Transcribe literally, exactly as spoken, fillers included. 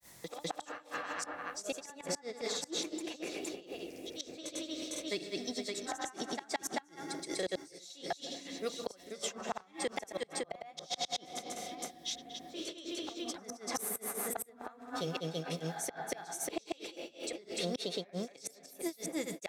现在是新式 K， 所以一直一张一张就就就是 sheet， 如果是床就就就 bed sheet， 常是常四四方平平平平，所以所以就是平平平四四角